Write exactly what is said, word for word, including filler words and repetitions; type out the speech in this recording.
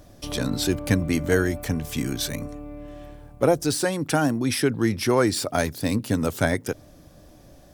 It can be very confusing. But at the same time, we should rejoice, I think, in the fact that